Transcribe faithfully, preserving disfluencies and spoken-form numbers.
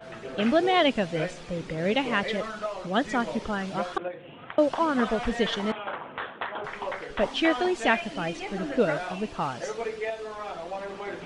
Emblematic of this, they buried a hatchet, once occupying a oh, honorable position, but cheerfully sacrificed for the good of the cause.